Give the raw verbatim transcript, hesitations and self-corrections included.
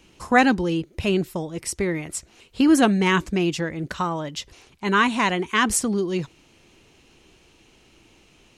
incredibly painful experience. He was a math major in college, and I had an absolutely